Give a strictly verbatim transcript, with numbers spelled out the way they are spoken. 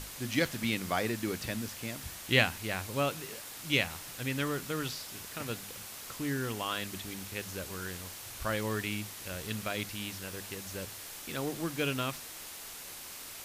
Did you have to be invited to attend this camp? Yeah, yeah. Well, yeah. I mean, there were there was kind of a clear line between kids that were, you know, priority uh, invitees and other kids that, you know, were, were good enough